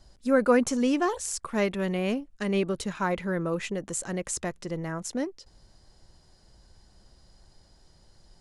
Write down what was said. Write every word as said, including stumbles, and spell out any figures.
"You are going to leave us?" cried Renée, unable to hide her emotion at this unexpected announcement.